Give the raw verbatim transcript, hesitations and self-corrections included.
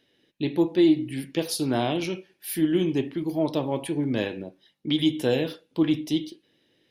L'épopée du personnage fut l'une des plus grandes aventures humaines, militaires, politiques.